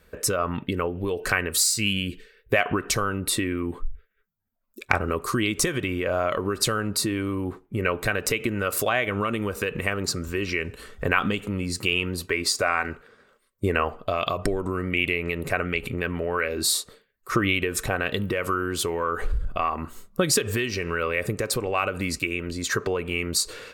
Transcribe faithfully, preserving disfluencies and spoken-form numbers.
um, you know, we'll kind of see that return to, I don't know, creativity, uh, a return to, you know, kind of taking the flag and running with it and having some vision and not making these games based on, you know, a, a boardroom meeting and kind of making them more as creative kind of endeavors or, um, like I said, vision, really. I think that's what a lot of these games, these triple A games